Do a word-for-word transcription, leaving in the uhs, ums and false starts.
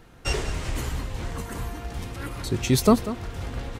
Все чисто.